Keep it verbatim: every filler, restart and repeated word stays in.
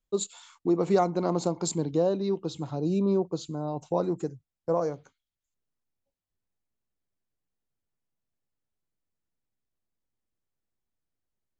ويبقى في عندنا مثلا قسم رجالي وقسم حريمي وقسم اطفالي وكده. ايه رايك؟